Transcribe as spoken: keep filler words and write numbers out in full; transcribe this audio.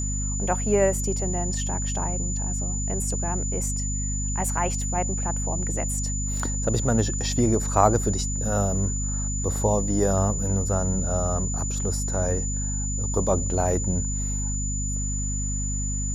Und auch hier ist die Tendenz stark steigend. Also Instagram ist als Reichweitenplattform gesetzt. Jetzt habe ich mal eine schwierige Frage für dich, ähm, bevor wir in unseren ähm, Abschlussteil rübergleiten.